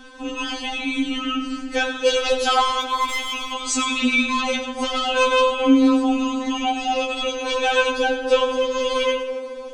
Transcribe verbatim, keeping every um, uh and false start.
كذبت عاد وثمود